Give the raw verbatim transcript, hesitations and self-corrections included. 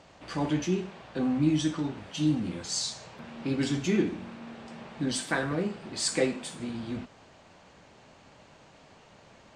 prodigy and musical genius. He was a Jew whose family escaped the